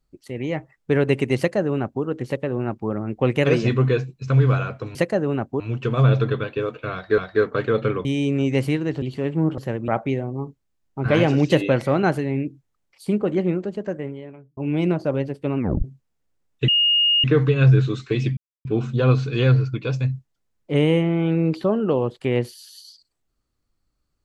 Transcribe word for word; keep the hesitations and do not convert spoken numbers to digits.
sería, pero de que te saca de un apuro, te saca de un apuro, en cualquier Pues sí, día. porque es- está muy barato, Te saca de un apuro. mucho más barato que cualquier otra, que que cualquier otro lugar. Y ni decir de servicio, es muy servi- rápido, ¿no? Aunque Ah, haya eso muchas sí. personas, en cinco o diez minutos ya te atendieron, o menos a veces que no. ¿Y qué opinas de sus Crazy Puff? ¿Ya los, ya los escuchaste? En- son los que es